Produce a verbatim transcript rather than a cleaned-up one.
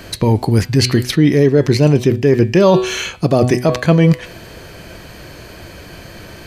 Spoke with District three A Representative David Dill about the upcoming